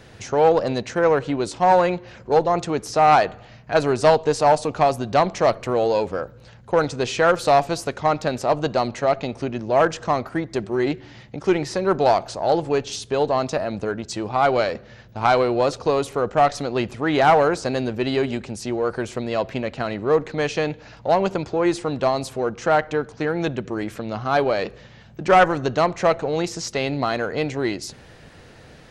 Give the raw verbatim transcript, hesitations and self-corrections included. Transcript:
control and the trailer he was hauling rolled onto its side. As a result, this also caused the dump truck to roll over. According to the sheriff's office, the contents of the dump truck included large concrete debris, including cinder blocks, all of which spilled onto M thirty-two highway. The highway was closed for approximately three hours, and in the video you can see workers from the Alpena County Road Commission, along with employees from Don's Ford Tractor, clearing the debris from the highway. The driver of the dump truck only sustained minor injuries.